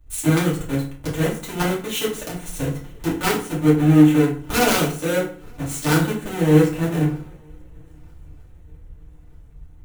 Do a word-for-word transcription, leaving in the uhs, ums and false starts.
Smiled addressed to one of the ship's officers, who answered with the usual, "Aye, aye, sir," and started for Mary's cabin.